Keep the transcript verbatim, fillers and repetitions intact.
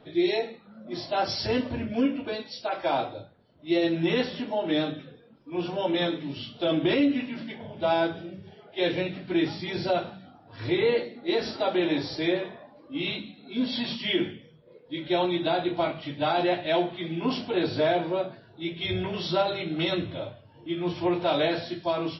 que está sempre muito bem destacada. E é nesse momento, nos momentos também de dificuldade, que a gente precisa reestabelecer e insistir de que a unidade partidária é o que nos preserva e que nos alimenta e nos fortalece para os